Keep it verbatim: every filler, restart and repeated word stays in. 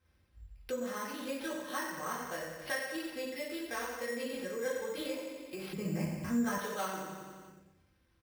तुम्हारी ये जो हर बात पर सबकी स्वीकृति प्राप्त करने की जरूरत होती है, इससे मैं तंग आ चुका हूँ।